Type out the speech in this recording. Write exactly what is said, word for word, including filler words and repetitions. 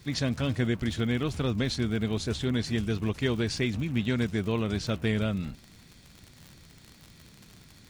Realizan canje de prisioneros tras meses de negociaciones y el desbloqueo de seis mil millones de dólares a Teherán.